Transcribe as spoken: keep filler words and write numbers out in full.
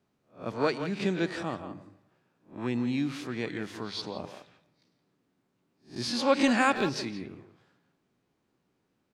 of what you can become when you forget your first love. This is what can happen to you.